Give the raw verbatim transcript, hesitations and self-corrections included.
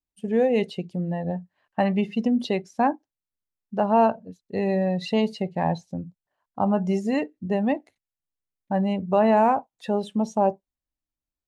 sürüyor ya çekimleri. Hani bir film çeksen daha, eee, şey çekersin ama dizi demek, hani, bayağı çalışma saat